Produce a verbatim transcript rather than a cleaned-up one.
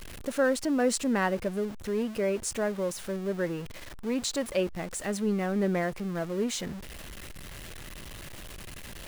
The first and most dramatic of the three great struggles for liberty reached its apex, as we know, in the American Revolution.